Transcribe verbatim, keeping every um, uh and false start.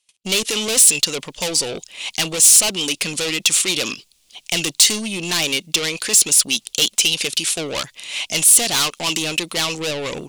Nathan listened to the proposal and was suddenly converted to freedom, and the two united during Christmas week eighteen fifty-four and set out on the Underground Railroad.